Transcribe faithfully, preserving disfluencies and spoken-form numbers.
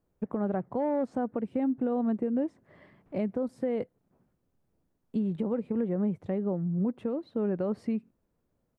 con otra cosa, por ejemplo, ¿me entiendes? Entonces, y yo, por ejemplo, yo me distraigo mucho, sobre todo si